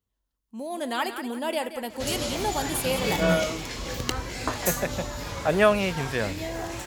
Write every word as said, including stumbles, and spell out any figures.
மூணு நாளைக்கு முன்னாடி அனுப்பின courier இன்னும் வந்து சேரல. 안녕히 김세현.